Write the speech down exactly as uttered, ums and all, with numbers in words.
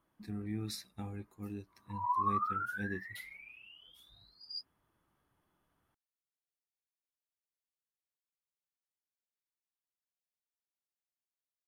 Interviews are recorded and later edited.